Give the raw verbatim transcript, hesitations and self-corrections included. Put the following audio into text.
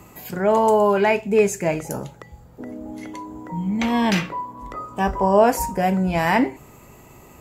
fro. Like this, guys. Oh. Yan. Tapos, ganyan.